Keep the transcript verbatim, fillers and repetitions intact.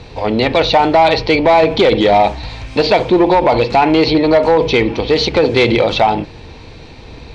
पहुंचने पर शानदार इस्तकबाल किया गया। दस अक्टूबर को पाकिस्तान ने श्रीलंका को छह विकेटों से शिकस्त दे दी और शान